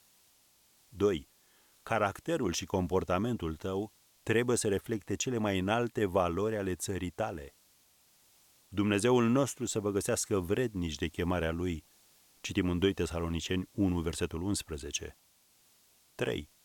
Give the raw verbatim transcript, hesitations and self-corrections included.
doi. Caracterul și comportamentul tău trebuie să reflecte cele mai înalte valori ale țării tale. Dumnezeul nostru să vă găsească vrednici de chemarea Lui. Citim în doi Tesaloniceni unu, versetul unsprezece. trei.